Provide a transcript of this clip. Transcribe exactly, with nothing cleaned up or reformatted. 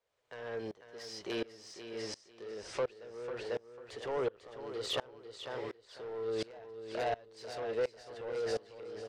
and this is, is the first ever, first ever tutorial on this channel, this channel. So yeah, uh, it's a Sony Vegas tutorial.